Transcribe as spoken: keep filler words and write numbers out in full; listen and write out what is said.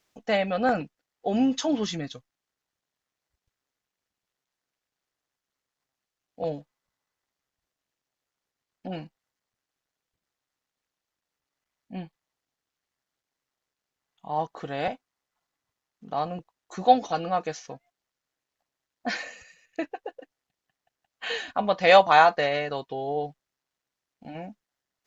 되면은 엄청 소심해져. 어, 응, 응. 아, 그래? 나는 그건 가능하겠어. 한번 되어봐야 돼, 너도. 응?